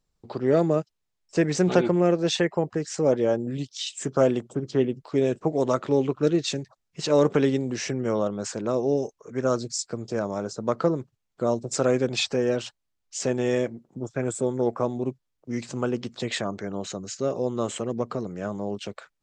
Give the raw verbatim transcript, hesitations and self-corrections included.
kuruyor ama işte bizim Aynen. takımlarda şey kompleksi var yani lig, Süper Lig, Türkiye Ligi çok odaklı oldukları için hiç Avrupa Ligi'ni düşünmüyorlar mesela. O birazcık sıkıntı ya maalesef. Bakalım Galatasaray'dan işte eğer seneye bu sene sonunda Okan Buruk büyük ihtimalle gidecek şampiyon olsanız da ondan sonra bakalım ya ne olacak.